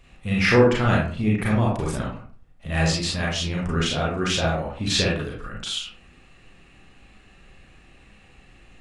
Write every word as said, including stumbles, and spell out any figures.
In a short time he had come up with him, and as he snatched the Empress out of her saddle, he said to the prince,